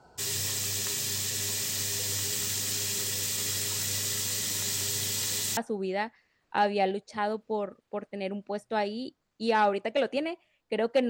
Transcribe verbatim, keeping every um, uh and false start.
A su vida había luchado por, por tener un puesto ahí y ahorita que lo tiene, creo que